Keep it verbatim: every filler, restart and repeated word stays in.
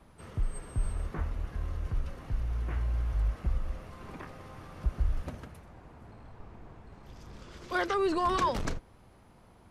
Where I thought we was going home.